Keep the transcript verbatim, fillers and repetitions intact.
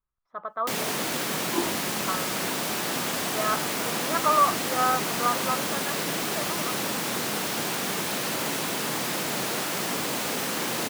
Siapa tahu dia bisa menyemangati. Ya, intinya kalau dia berlari-lari sana sini, emang